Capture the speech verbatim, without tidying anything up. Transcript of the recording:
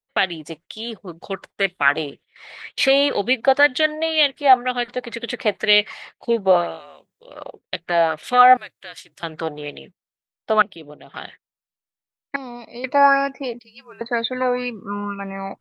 পারি যে কি হ- ঘটতে পারে। সেই অভিজ্ঞতার জন্যেই আর কি আমরা হয়তো কিছু কিছু ক্ষেত্রে খুব আহ, আহ, একটা ফার্ম একটা সিদ্ধান্ত নিয়ে নিই। তোমার কি মনে হয়? হ্যাঁ, এটা ঠি- ঠিকই বলেছো আসলে ওই উম, মানে